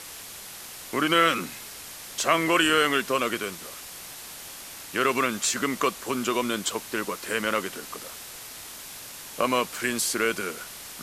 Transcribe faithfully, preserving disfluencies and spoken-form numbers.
우리는 장거리 여행을 떠나게 된다. 여러분은 지금껏 본 적 없는 적들과 대면하게 될 거다. 아마 프린스 레드,